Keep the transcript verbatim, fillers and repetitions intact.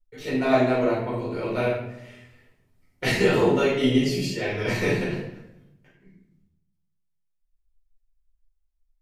Kendi haline bırakmak oluyor. O da o da ilginç bir şey yani.